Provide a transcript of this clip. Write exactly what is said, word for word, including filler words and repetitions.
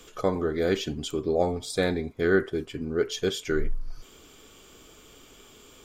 congregations with long-standing heritage and rich history.